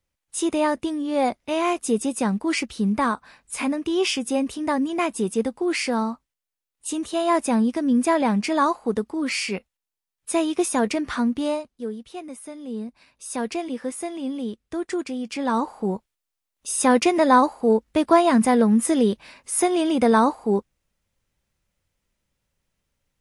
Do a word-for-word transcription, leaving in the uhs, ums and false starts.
记得要订阅 A I 姐姐讲故事频道，才能第一时间听到妮娜姐姐的故事哦。今天要讲一个名叫两只老虎的故事。在一个小镇旁边有一片的森林，小镇里和森林里都住着一只老虎。小镇的老虎被关养在笼子里，森林里的老虎